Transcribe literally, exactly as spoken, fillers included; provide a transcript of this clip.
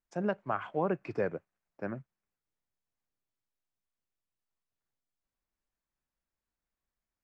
سلك مع حوار الكتابه. تمام.